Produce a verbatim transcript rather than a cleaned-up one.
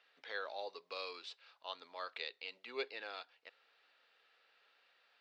compare all the bows on the market and do it in a